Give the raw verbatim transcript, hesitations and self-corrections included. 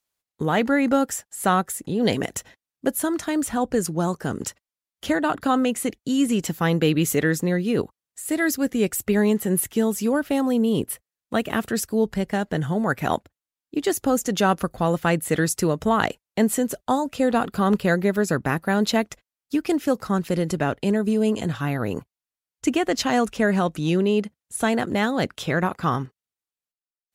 Library books, socks, you name it. But sometimes help is welcomed. Care dot com makes it easy to find babysitters near you. Sitters with the experience and skills your family needs, like after-school pickup and homework help. You just post a job for qualified sitters to apply. And since all Care dot com caregivers are background checked, you can feel confident about interviewing and hiring. To get the child care help you need, sign up now at Care dot com.